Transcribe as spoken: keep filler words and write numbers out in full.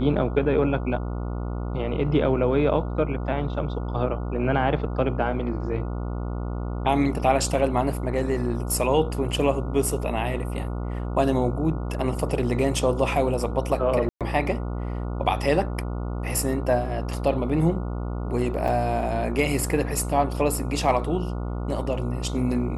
او كده يقول لك لا، يعني ادي اولويه اكتر لبتاع عين شمس والقاهره، لان انا عارف الطالب ده عامل ازاي. يا عم انت تعالى اشتغل معانا في مجال الاتصالات وان شاء الله هتتبسط، انا عارف يعني. وانا موجود، انا الفتره اللي جايه ان شاء الله هحاول اظبط لك اه كام حاجه وابعتها لك، بحيث ان انت تختار ما بينهم ويبقى جاهز كده، بحيث طبعا تخلص الجيش على طول نقدر نش- ن-